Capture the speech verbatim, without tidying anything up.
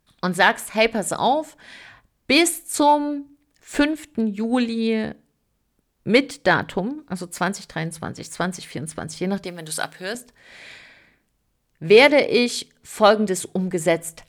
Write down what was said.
und sagst, hey, pass auf, bis zum fünften Juli mit Datum, also zwanzig dreiundzwanzig, zwanzig vierundzwanzig, je nachdem, wenn du es abhörst, werde ich Folgendes umgesetzt